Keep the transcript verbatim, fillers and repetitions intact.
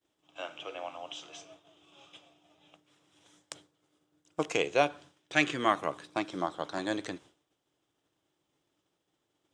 um, to anyone who wants to listen. Okay, that. Thank you, Mark Rock. Thank you, Mark Rock. I'm going to continue.